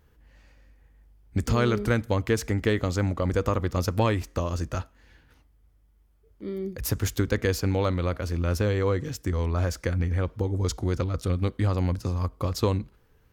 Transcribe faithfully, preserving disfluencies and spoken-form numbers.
Niin Tyler mm. Trent vaan kesken keikan sen mukaan, mitä tarvitaan, se vaihtaa sitä. Mm. Että se pystyy tekemään sen molemmilla käsillä ja se ei oikeasti ole läheskään niin helppoa kuin voisi kuvitella, että se on no, ihan sama, mitä sä hakkaat. Se on